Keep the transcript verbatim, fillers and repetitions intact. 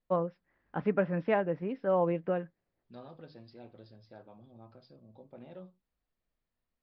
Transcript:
Vos, así presencial, decís, o virtual. No, no, presencial, presencial. Vamos a una casa de un compañero